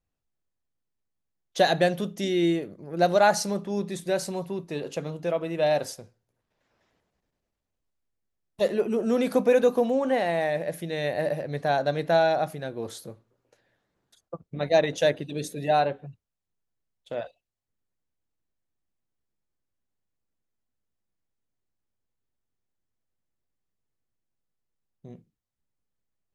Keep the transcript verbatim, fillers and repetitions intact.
Cioè, abbiamo tutti, lavorassimo tutti, studiassimo tutti, cioè abbiamo tutte robe diverse. Cioè, l- l- l'unico periodo comune è, è fine, è- è metà- da metà a fine agosto. Magari c'è chi deve studiare. Cioè, mm.